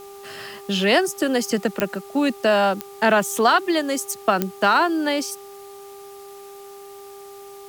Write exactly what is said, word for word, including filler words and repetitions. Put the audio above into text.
Женственность — это про какую-то расслабленность, спонтанность,